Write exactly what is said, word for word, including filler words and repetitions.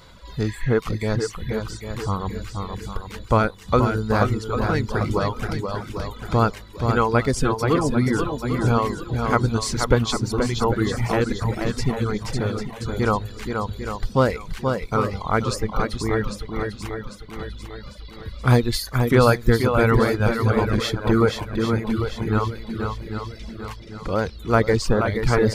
his hip, I guess, I guess, um, um, um, but other than that, he's been playing pretty well, pretty well, but, you know, like I said, it's a little weird, you know, having the suspension looming over your head and continuing to, you know, you know, you know, play, play, I don't know, I just think that's weird, just weird, weird, weird, weird. I just I feel like there's a better way that you know, we should do it, do it, do it, you know, you know, you know, you know. But like I said, I kind of